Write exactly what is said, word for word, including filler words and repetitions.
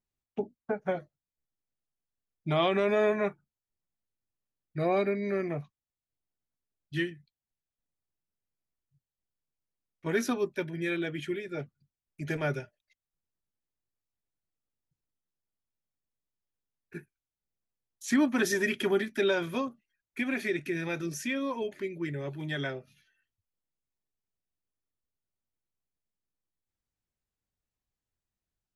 No, no, no, no, no, no, no, no, no. Yo- por eso pues, te apuñala la pichulita y te mata. Sí, pues, pero si tenés que morirte en las dos, ¿qué prefieres? ¿Que te mate un ciego o un pingüino apuñalado?